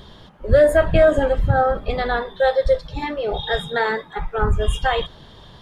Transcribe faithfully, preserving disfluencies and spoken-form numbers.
Wills appears in the film in an uncredited cameo as Man, a transvestite.